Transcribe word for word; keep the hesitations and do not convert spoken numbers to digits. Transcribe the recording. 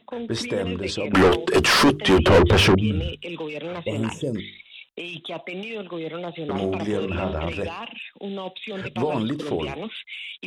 bestämdes av blott ett sjuttiotal personer. Och han kände förmodligen hade han rätt. Vanligt folk